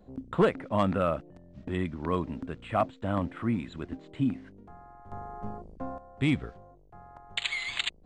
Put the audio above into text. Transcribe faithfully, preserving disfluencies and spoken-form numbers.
Click on the big rodent that chops down trees with its teeth. Beaver.